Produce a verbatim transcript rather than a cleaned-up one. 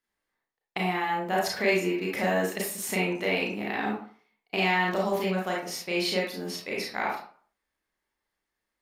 And that's crazy because it's the same thing, you know? And the whole thing with, like, the spaceships and the spacecraft.